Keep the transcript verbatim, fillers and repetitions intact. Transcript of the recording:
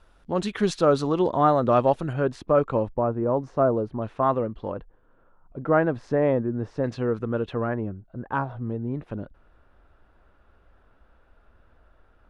Monte Cristo is a little island I have often heard spoke of by the old sailors my father employed. A grain of sand in the centre of the Mediterranean, an atom in the infinite.